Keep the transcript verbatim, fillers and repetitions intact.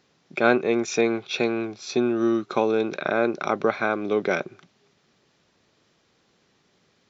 Gan Eng Seng, Cheng Xinru Colin and Abraham Logan.